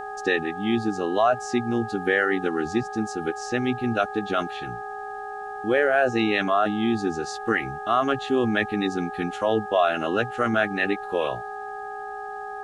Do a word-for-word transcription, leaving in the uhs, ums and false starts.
Instead, it uses a light signal to vary the resistance of its semiconductor junction. Whereas E M R uses a spring, armature mechanism controlled by an electromagnetic coil.